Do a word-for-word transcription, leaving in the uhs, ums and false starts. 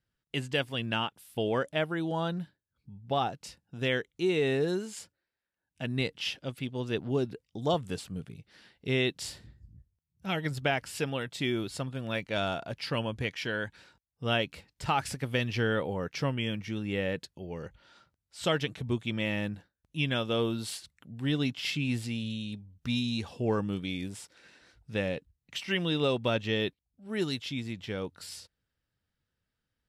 It's definitely not for everyone, but there is a niche of people that would love this movie. It harkens back similar to something like a, a Troma picture, like Toxic Avenger or Romeo and Juliet or Sergeant Kabuki Man. You know, those really cheesy B horror movies that extremely low budget, really cheesy jokes.